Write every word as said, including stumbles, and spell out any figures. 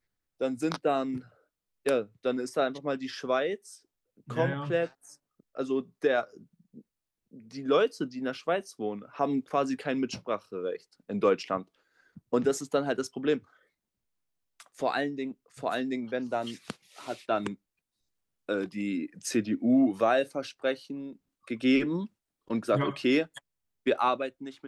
Dann sind dann, ja, dann ist da einfach mal die Schweiz komplett, ja, ja. also der, die Leute, die in der Schweiz wohnen, haben quasi kein Mitspracherecht in Deutschland. Und das ist dann halt das Problem. Vor allen Dingen, vor allen Dingen, wenn dann, hat dann äh, die C D U Wahlversprechen gegeben und gesagt, ja. okay, wir arbeiten nicht